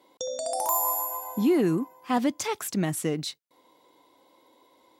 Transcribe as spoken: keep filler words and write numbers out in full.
You have a text message.